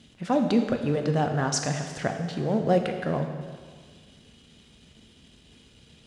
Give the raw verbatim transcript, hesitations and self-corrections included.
If I do put you into that mask I have threatened, you won't like it, girl.